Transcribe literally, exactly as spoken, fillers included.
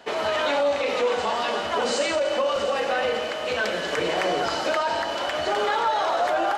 You all get your time. We'll see you at Causeway Bay in under three hours. Good luck.